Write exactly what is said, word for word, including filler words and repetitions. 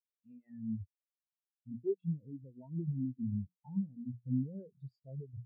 And unfortunately, the longer the music went on, the more it just started to